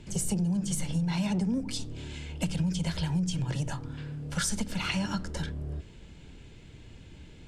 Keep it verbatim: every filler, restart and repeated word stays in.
انت السجن وانت سليمه هيعدموكي، لكن وانت داخله وانت مريضه فرصتك في الحياه اكتر.